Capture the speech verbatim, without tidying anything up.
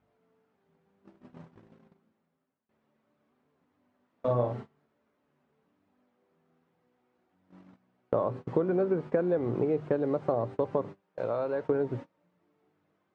اه. لا، اصل كل الناس بتتكلم، نيجي نتكلم مثلا على السفر، يعني الاقي كل الناس